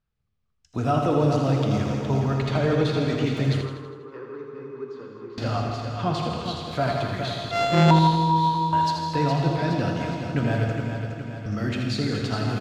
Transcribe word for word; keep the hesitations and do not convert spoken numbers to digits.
Without the ones like you, who work tirelessly to keep things running, everything would suddenly stop. Hospitals, factories, they all depend on you, no matter the emergency or time of